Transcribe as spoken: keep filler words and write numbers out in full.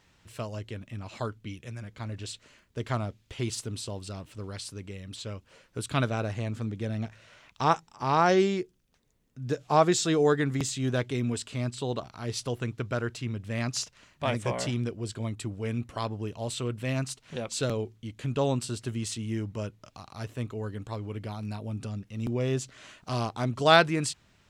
It felt like in, in a heartbeat, and then it kind of just they kind of paced themselves out for the rest of the game. So it was kind of out of hand from the beginning. I, I the, obviously Oregon V C U, that game was canceled. I still think the better team advanced. By I think far. The team that was going to win probably also advanced. Yep. So condolences to V C U, but I think Oregon probably would have gotten that one done anyways. Uh, I'm glad the N C